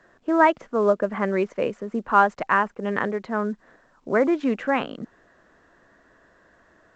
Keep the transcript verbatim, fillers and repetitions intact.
He liked the look of Henry's face as he paused to ask in an undertone, "Where did you train?"